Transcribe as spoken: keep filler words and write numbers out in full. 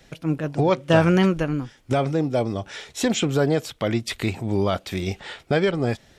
В этом году. Вот давным-давно. Давным-давно. С тем, чтобы заняться политикой в Латвии. Наверное,